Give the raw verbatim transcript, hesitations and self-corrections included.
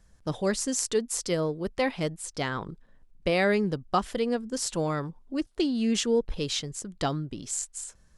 The horses stood still with their heads down, bearing the buffeting of the storm with the usual patience of dumb beasts.